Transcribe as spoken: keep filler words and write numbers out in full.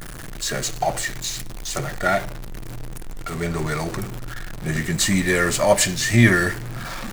it says options. Select that, a window will open. And as you can see, there's options here